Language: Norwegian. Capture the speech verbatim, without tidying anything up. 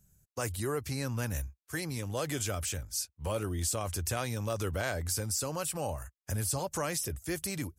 Like European linen, premium luggage options, buttery soft Italian leather bags, and so much more. And it's all priced at fifty to